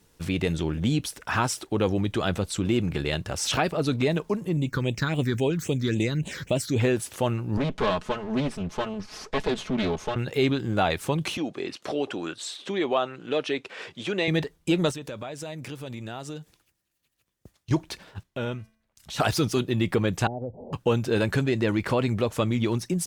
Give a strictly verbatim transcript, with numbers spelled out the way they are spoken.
W denn so liebst, hast oder womit du einfach zu leben gelernt hast. Schreib also gerne unten in die Kommentare. Wir wollen von dir lernen, was du hältst von Reaper, von Reason, von F L Studio, von Ableton Live, von Cubase, Pro Tools, Studio One, Logic, you name it. Irgendwas wird dabei sein. Griff an die Nase. Juckt. Ähm, schreib's uns unten in die Kommentare und äh, dann können wir in der Recording-Blog-Familie uns inspirieren.